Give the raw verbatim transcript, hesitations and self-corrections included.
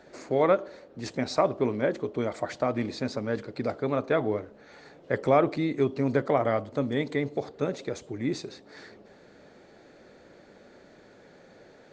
fora, dispensado pelo médico, eu estou afastado em licença médica aqui da Câmara até agora. É claro que eu tenho declarado também que é importante que as polícias